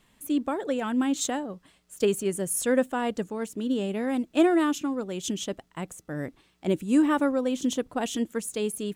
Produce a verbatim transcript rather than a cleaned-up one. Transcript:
Stacey Bartley on my show. Stacey is a certified divorce mediator and international relationship expert. And if you have a relationship question for Stacey,